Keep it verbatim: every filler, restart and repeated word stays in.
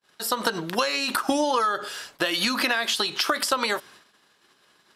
Something way cooler that you can actually trick some of your